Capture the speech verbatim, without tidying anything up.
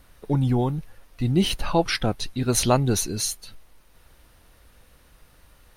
Union, die nicht Hauptstadt ihres Landes ist.